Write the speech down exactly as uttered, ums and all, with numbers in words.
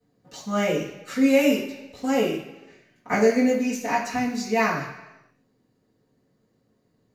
Play, create, play. Are there going to be sad times? Yeah.